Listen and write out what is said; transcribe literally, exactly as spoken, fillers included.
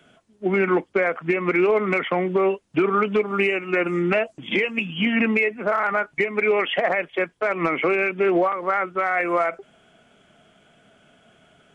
Uyrlukda demiryol şonda dürlü-dürlü yerlerinde jemi yirmi yedi tane demiryol şäher çetlerle şo yerde wagzal var.